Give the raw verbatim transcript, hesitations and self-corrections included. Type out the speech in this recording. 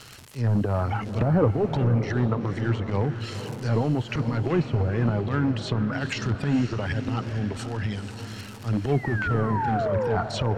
And uh, but I had a vocal injury a number of years ago that almost took my voice away, and I learned some extra things that I had not known beforehand on vocal care and things like that. So